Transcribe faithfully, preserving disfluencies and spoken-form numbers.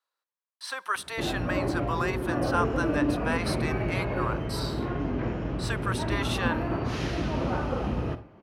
Superstition means a belief in something that's based in ignorance. Superstition